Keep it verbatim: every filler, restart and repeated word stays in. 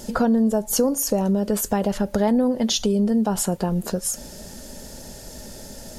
die Kondensationswärme des bei der Verbrennung entstehenden Wasserdampfes.